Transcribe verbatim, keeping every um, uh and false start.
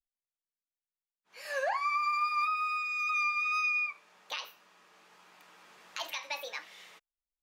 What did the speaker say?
Guys, I just got the best email.